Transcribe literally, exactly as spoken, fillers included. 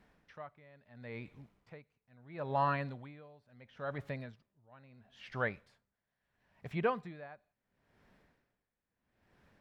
truck in and they take and realign the wheels and make sure everything is running straight. If you don't do that,